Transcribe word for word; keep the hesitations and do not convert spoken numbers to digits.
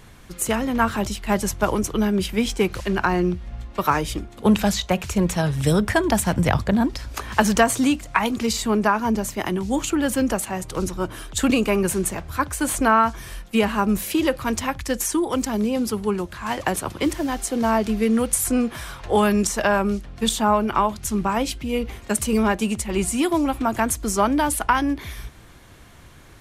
Soziale Nachhaltigkeit ist bei uns unheimlich wichtig in allen Bereichen. Und was steckt hinter Wirken? Das hatten Sie auch genannt. Also das liegt eigentlich schon daran, dass wir eine Hochschule sind. Das heißt, unsere Studiengänge sind sehr praxisnah. Wir haben viele Kontakte zu Unternehmen, sowohl lokal als auch international, die wir nutzen. Und ähm, wir schauen auch zum Beispiel das Thema Digitalisierung noch mal ganz besonders an.